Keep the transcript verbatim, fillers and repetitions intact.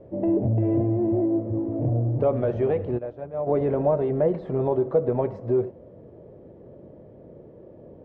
Tom m'a juré qu'il n'a jamais envoyé le moindre email sous le nom de code de Maurice deux.